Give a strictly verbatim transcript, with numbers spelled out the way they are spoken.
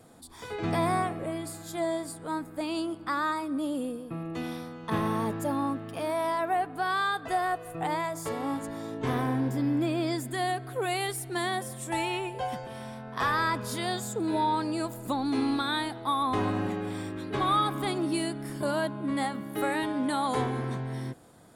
There is just one thing I need. I don't care about the presents underneath the Christmas tree. I just want you for my own, more than you could never know.